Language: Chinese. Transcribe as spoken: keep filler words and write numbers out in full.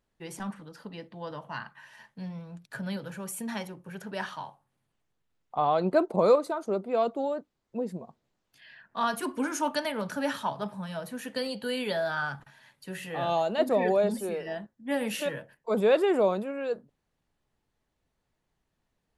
觉相处的特别多的话，嗯，可能有的时候心态就不是特别好。啊，你跟朋友相处的比较多，为什么？啊，就不是说跟那种特别好的朋友，就是跟一堆人啊，就是啊，那种我也都是同是，学认对，识。我觉得这种就是